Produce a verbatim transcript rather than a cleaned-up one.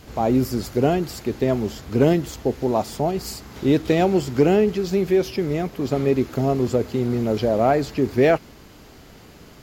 Países grandes, que temos grandes populações e temos grandes investimentos americanos aqui em Minas Gerais, diversos.